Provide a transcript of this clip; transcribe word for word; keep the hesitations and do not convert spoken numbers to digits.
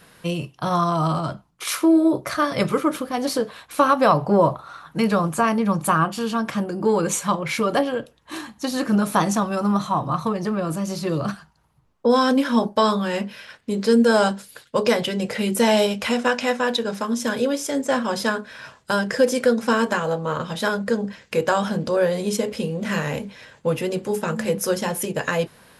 呃初刊，也不是说初刊，就是发表过那种在那种杂志上刊登过我的小说，但是就是可能反响没有那么好嘛，后面就没有再继续了。哇，你好棒哎！你真的，我感觉你可以再开发开发这个方向，因为现在好像，呃，科技更发达了嘛，好像更给到很多人一些平台。我觉得你不妨可以做一下自己的 I P。